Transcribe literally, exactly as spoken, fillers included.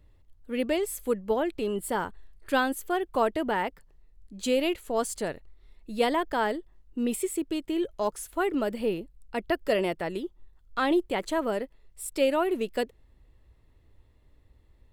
rebels football टीमचा transfer quarterback Jared foster याला काल मिसिसिपीतील ऑक्सफर्डमध्ये अटक करण्यात आली आणि त्याच्यावर स्टेरॉईड विकत